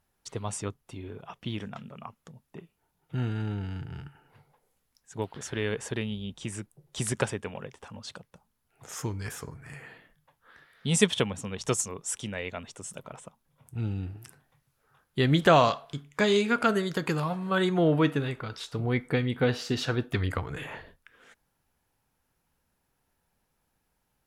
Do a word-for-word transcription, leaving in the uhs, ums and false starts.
してますよっていうアピールなんだなと思って、うん、すごくそれそれに気づ、気づかせてもらえて楽しかった。そうねそうね。インセプションもその一つの好きな映画の一つだからさ。うん。いや見た、一回映画館で見たけどあんまりもう覚えてないから、ちょっともう一回見返して喋ってもいいかもね。